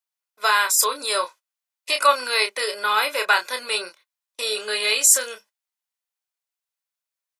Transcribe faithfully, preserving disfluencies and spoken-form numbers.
và số nhiều. Khi con người tự nói về bản thân mình, thì người ấy xưng